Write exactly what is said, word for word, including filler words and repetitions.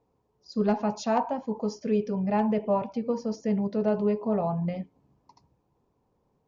Sulla facciata fu costruito un grande portico sostenuto da due colonne.